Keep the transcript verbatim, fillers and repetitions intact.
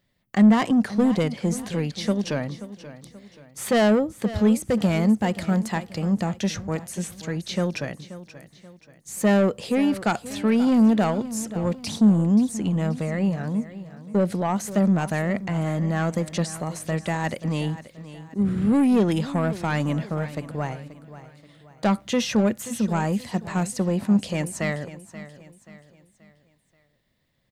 and that included his three children. So, the police began by contacting Doctor Schwartz's three children. So, here you've got three young adults, or teens, you know, very young, who have lost their mother, and now they've just lost their dad in a really horrifying and horrific way. Doctor Schwartz's wife had passed away from cancer.